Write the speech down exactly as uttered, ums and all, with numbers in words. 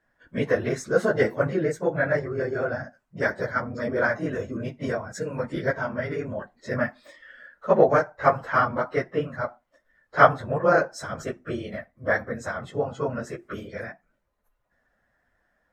มีแต่ลิสต์แล้วส่วนใหญ่คนที่ลิสต์พวกนั้นอายุเยอะๆแล้วอยากจะทำในเวลาที่เหลืออยู่นิดเดียวซึ่งบางทีก็ทำไม่ได้หมดใช่ไหมเขาบอกว่าทำ time bucketing ครับทำสมมุติว่าสามสิบปีเนี่ยแบ่งเป็นสามช่วงช่วงละสิบปีก็ได้